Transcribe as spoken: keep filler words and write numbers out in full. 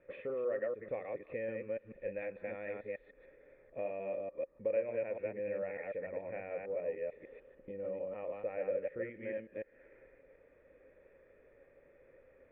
sure, I got to talk to Kim and that's nice. Uh, but I don't have that interaction. I don't have, like, you know, outside of treatment.